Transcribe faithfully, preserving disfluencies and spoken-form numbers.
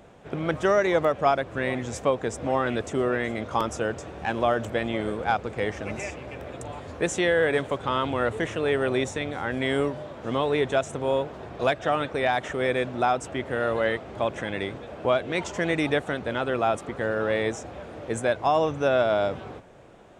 The majority of our product range is focused more in the touring and concert and large venue applications. This year at InfoComm, we're officially releasing our new remotely adjustable, electronically actuated loudspeaker array called Trinity. What makes Trinity different than other loudspeaker arrays is that all of the